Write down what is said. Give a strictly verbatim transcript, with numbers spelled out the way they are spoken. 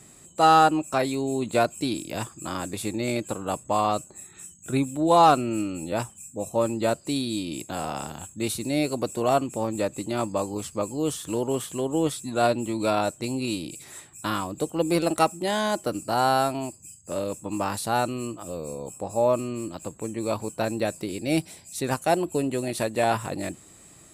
hutan kayu jati ya. Nah, di sini terdapat ribuan ya pohon jati. Nah, di sini kebetulan pohon jatinya bagus-bagus, lurus-lurus dan juga tinggi. Nah, untuk lebih lengkapnya tentang eh, pembahasan eh, pohon ataupun juga hutan jati ini, silahkan kunjungi saja hanya